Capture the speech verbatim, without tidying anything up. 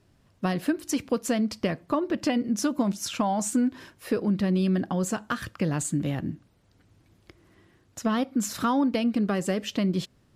Weil fünfzig Prozent der kompetenten Zukunftschancen für Unternehmen außer Acht gelassen werden. Zweitens, Frauen denken bei Selbstständigkeit